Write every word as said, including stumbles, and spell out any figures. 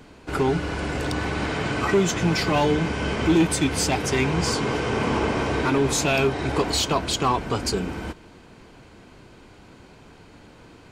Cruise control, Bluetooth settings, and also you've got the stop start button.